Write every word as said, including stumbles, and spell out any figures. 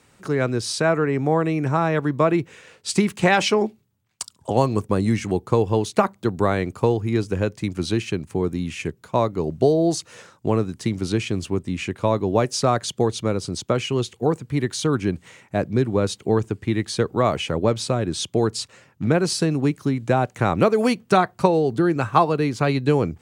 On this Saturday morning. Hi, everybody. Steve Cashel, along with my usual co-host, Doctor Brian Cole. He is the head team physician for the Chicago Bulls, one of the team physicians with the Chicago White Sox, sports medicine specialist, orthopedic surgeon at Midwest Orthopedics at Rush. Our website is sports medicine weekly dot com. Another week, Doc Cole, during the holidays. How you doing?